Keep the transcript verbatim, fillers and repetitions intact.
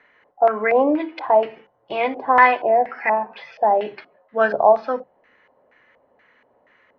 A ring-type anti-aircraft sight was also